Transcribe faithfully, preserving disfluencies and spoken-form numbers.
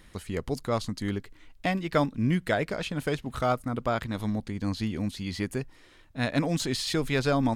Via podcast natuurlijk. En je kan nu kijken, als je naar Facebook gaat, naar de pagina van Motti, dan zie je ons hier zitten. Uh, en ons is Sylvia Zijlman